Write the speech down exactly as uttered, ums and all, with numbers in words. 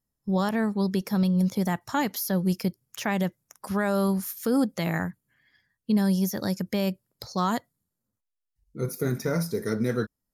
water will be coming in through that pipe, so we could try to grow food there. You know, use it like a big plot. That's fantastic. I've never